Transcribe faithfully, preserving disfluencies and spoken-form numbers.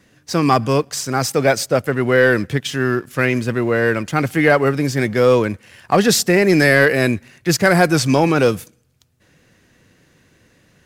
some of my books, and I still got stuff everywhere and picture frames everywhere, and I'm trying to figure out where everything's going to go. And I was just standing there and just kind of had this moment of,